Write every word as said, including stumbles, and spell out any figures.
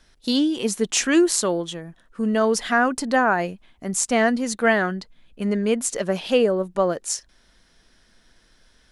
He is the true soldier who knows how to die and stand his ground in the midst of a hail of bullets.